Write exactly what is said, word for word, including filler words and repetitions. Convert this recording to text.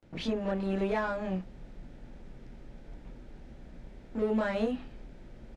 พิมพ์วันนี้หรือยังรู้ไหม